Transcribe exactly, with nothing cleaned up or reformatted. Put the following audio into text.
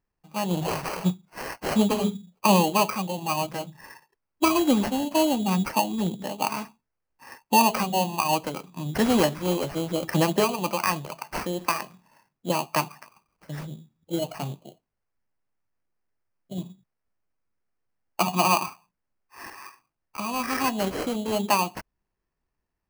那你哦，我有看过猫的，猫眼睛应该也蛮聪明的吧？我有看过猫的，嗯，就是也是也是说可能不用那么多按钮吧，吃饭要干嘛干嘛，嗯，我有看过，嗯，哦哦哦，哦，他还没训练到，